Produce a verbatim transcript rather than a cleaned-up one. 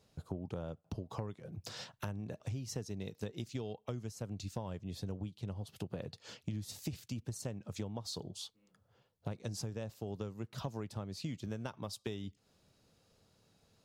called uh, Paul Corrigan, and he says in it that if you're over seventy-five and you're spend a week in a hospital bed, you lose fifty percent of your muscles. Like, and so therefore the recovery time is huge. And then that must be